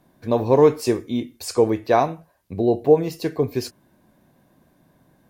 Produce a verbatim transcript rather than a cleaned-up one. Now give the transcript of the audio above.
Новгородців і псковитян було повністю конфісковано.